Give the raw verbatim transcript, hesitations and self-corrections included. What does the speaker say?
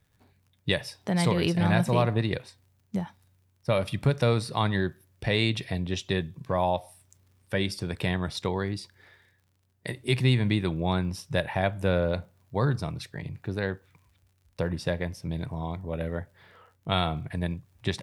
Yes. Than stories. I do even and on that's the feed. A lot of videos. Yeah. So if you put those on your page and just did raw face to the camera stories, it, it could even be the ones that have the words on the screen because they're thirty seconds, a minute long, or whatever. Um, and then just